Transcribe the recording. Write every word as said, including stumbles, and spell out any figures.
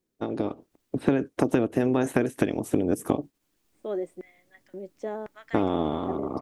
なんか、それ、例えば転売されてたりもするんですか？そうですね。なんかめっちゃバカみたいに食べるあ